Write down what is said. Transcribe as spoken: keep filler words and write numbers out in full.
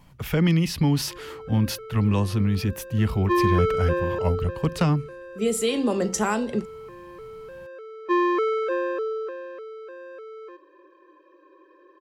Feminismus. Und darum lassen wir uns jetzt die kurze Rede einfach auch gerade kurz an. Wir sehen momentan im